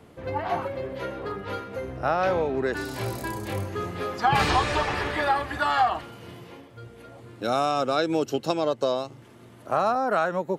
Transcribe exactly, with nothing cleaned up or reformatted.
아이고 억울해. 자, 점점 크게 나옵니다. 야, 라이머 좋다 말았다. 아, 라이머 거